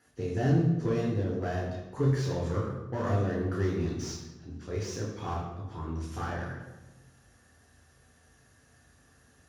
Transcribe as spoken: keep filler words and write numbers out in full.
They then put in their lead, quicksilver, or other ingredients, and place their pot upon the fire.